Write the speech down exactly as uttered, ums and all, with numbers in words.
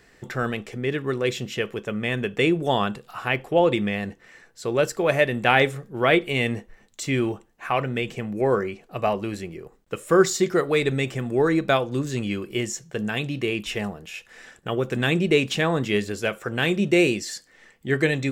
term and committed relationship with a man that they want, a high quality man. So let's go ahead and dive right in to how to make him worry about losing you. The first secret way to make him worry about losing you is the ninety day challenge. Now, what the ninety day challenge is, is that for ninety days, you're going to do